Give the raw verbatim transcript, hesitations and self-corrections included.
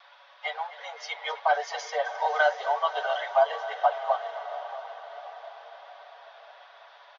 En un principio parece ser obra de uno de los rivales de Falcone.